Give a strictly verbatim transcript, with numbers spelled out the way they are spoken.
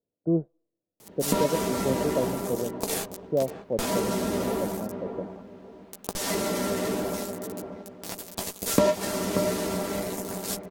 two seventy-seven equals two thousand seven, twelve forty-seven minus one second.